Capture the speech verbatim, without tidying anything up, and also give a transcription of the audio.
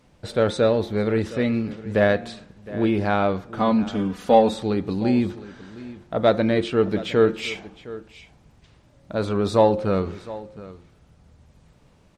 ourselves with everything that we have come to falsely believe about the nature of the church as a result of